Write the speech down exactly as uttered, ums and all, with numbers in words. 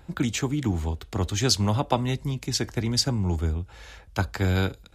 Klíčový důvod, protože z mnoha pamětníky, se kterými jsem mluvil, tak